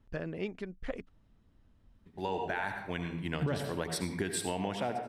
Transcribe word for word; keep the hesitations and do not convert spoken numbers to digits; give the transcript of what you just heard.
pen, ink, and paper. Blow back when, you know, right. just for like some good slow-mo shots.